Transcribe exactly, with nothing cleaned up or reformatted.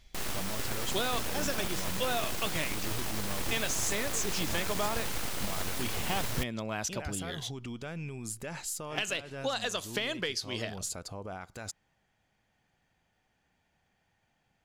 Well, how does that make you feel? Well, okay. In a sense, if you think about it, we have been the last couple of years. As a, well, as a fan base, we have.